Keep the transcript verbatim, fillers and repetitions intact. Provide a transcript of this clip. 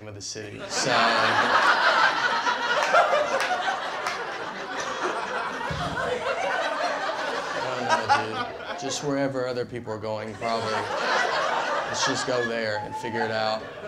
of the city. So I don't know, dude. Just wherever other people are going, probably. Let's just go there and figure it out.